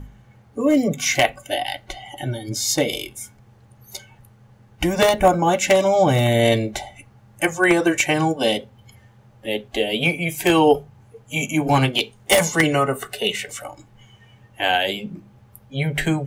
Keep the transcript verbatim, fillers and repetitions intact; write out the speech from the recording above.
Go ahead and check that, and then save. Do that on my channel and every other channel that that uh, you, you feel you, you want to get every notification from. Uh, YouTube